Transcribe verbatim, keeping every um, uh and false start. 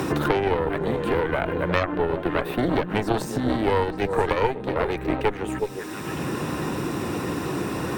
très euh, Annick, la, la mère de, de ma fille, mais aussi euh, des collègues avec lesquels je suis